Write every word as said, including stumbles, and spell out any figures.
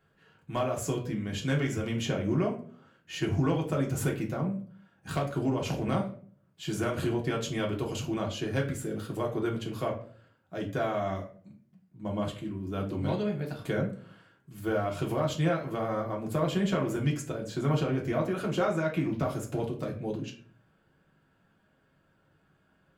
מה לעשות עם שני מיזמים שהיו לו, שהוא לא רצה להתעסק איתם. אחד קראו לו השכונה, שזה היה מחירות יד שנייה בתוך השכונה, שהפיסל, החברה הקודמת שלך, הייתה ממש כאילו, זה היה דומה. מאוד דומה, בטח. כן. והחברה השנייה, והמוצר השני שלנו זה מיקסטייל, שזה מה שהרגע תיארתי לכם, שאז זה היה כאילו תחס פרוטוטייפ מאוד ראשון.